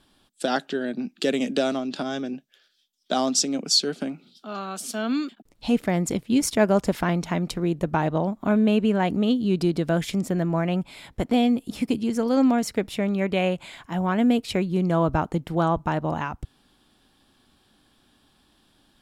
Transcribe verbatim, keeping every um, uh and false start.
factor in getting it done on time and balancing it with surfing. Awesome. Hey friends, if you struggle to find time to read the Bible, or maybe like me, you do devotions in the morning, but then you could use a little more scripture in your day, I want to make sure you know about the Dwell Bible app.